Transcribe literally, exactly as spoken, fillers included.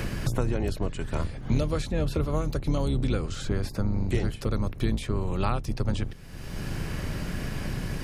W stadionie Smoczyka. No właśnie obserwowałem taki mały jubileusz. Jestem Pięć. dyrektorem od pięciu lat i to będzie